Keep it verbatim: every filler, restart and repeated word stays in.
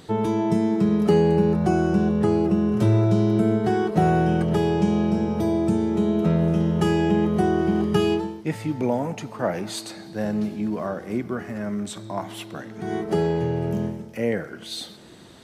If you belong to Christ, then you are Abraham's offspring, heirs